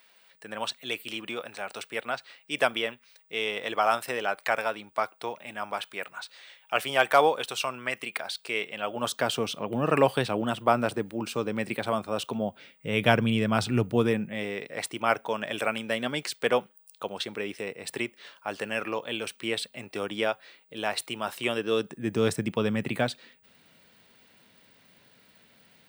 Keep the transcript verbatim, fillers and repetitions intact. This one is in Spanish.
tendremos el equilibrio entre las dos piernas y también eh, el balance de la carga de impacto en ambas piernas. Al fin y al cabo, estos son métricas que en algunos casos, algunos relojes, algunas bandas de pulso de métricas avanzadas como eh, Garmin y demás lo pueden eh, estimar con el Running Dynamics, pero como siempre dice Street, al tenerlo en los pies, en teoría, la estimación de todo, de todo este tipo de métricas